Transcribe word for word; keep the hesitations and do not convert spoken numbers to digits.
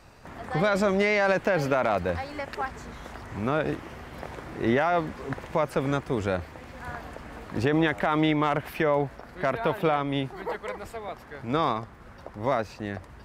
Chyba, że mniej, ale też da radę. A ile płacisz? No, ja płacę w naturze. Ziemniakami, marchwią, kartoflami. Będzie akurat na sałatkę. No, właśnie.